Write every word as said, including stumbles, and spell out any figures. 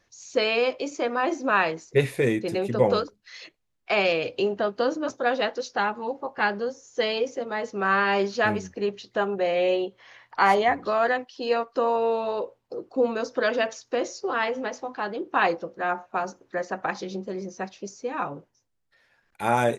C e C++, Perfeito, entendeu? que Então, bom. todos, é, então, todos os meus projetos estavam focados C, C++, Sim, JavaScript também. Aí, sim. agora que eu tô com meus projetos pessoais mais focado em Python, para para essa parte de inteligência artificial. Ah,